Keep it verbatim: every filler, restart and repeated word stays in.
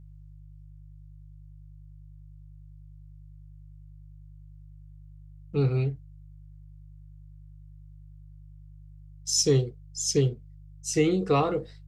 Uhum. Sim, sim. Sim, claro.